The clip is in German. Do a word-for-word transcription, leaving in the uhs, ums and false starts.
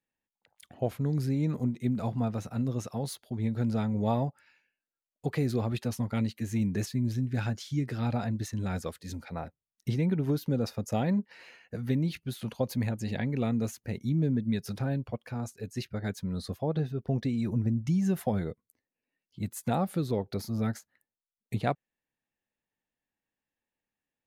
Hoffnung sehen und eben auch mal was anderes ausprobieren können, sagen, wow, okay, so habe ich das noch gar nicht gesehen. Deswegen sind wir halt hier gerade ein bisschen leise auf diesem Kanal. Ich denke, du wirst mir das verzeihen. Wenn nicht, bist du trotzdem herzlich eingeladen, das per E-Mail mit mir zu teilen, podcast at sichtbarkeits Bindestrich soforthilfe punkt de. Und wenn diese Folge jetzt dafür sorgt, dass du sagst, ich habe